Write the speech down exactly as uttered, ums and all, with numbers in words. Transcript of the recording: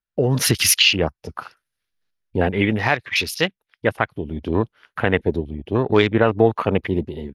on sekiz kişi yattık. Yani evin her köşesi yatak doluydu, kanepe doluydu. O ev biraz bol kanepeli bir ev.